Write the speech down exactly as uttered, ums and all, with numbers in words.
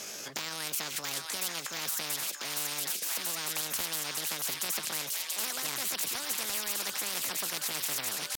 a balance of like getting aggressive and while maintaining their defensive discipline. And it left yeah. us exposed, and they were able to create a couple good chances early.